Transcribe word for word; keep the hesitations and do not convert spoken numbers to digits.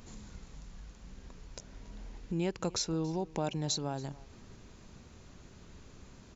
нет как своего парня звали